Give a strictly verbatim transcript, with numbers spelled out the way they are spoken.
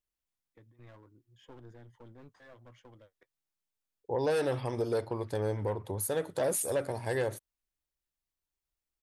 الدنيا والشغل زي الفل. انت ايه اخبار شغلك؟ والله انا الحمد لله كله تمام برضه، بس انا كنت عايز اسالك على حاجه.